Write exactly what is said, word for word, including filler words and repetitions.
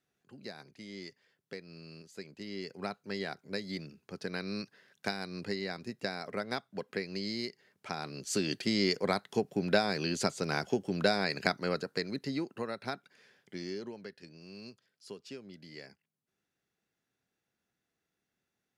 ทุกอย่างที่เป็นสิ่งที่รัฐไม่อยากได้ยินเพราะฉะนั้นการพยายามที่จะระงับบทเพลงนี้ผ่านสื่อที่รัฐควบคุมได้หรือศาสนาควบคุมได้นะครับไม่ว่าจะเป็นวิทยุโทรทัศน์หรือรวมไปถึงโซเชียลมีเดีย